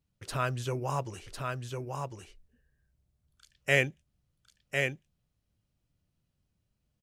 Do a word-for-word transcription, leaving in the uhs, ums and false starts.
Times are wobbly. Times are wobbly. And, and